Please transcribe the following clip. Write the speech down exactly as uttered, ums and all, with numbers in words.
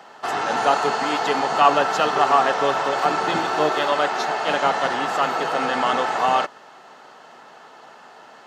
का तो बीच मुकाबला चल रहा है दोस्तों। अंतिम दो गेंदों में छक्के लगाकर ईशान किशन ने मानो भार